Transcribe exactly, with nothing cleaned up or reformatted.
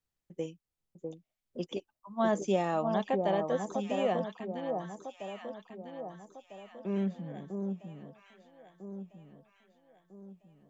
de- el que va como hacia una catarata escondida. Ujú.